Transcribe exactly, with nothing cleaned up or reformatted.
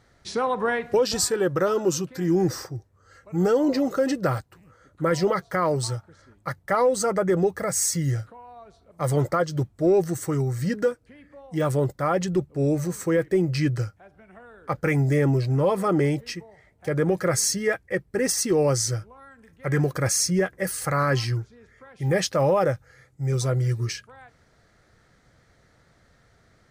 Hoje celebramos o triunfo, não de um candidato, mas de uma causa, a causa da democracia. A vontade do povo foi ouvida e a vontade do povo foi atendida. Aprendemos novamente que a democracia é preciosa, a democracia é frágil. E nesta hora, meus amigos,